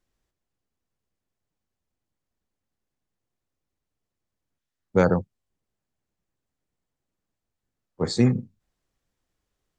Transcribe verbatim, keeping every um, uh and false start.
Claro, pues sí.